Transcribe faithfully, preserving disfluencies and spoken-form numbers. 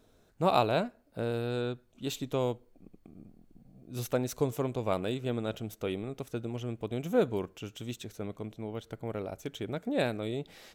No ale yy, jeśli to zostanie skonfrontowane i wiemy, na czym stoimy, no to wtedy możemy podjąć wybór, czy rzeczywiście chcemy kontynuować taką relację, czy jednak nie. No i